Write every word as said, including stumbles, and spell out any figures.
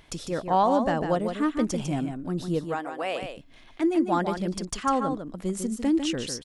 to hear all about what had happened to him when he had run away, and they wanted him to tell them of his adventures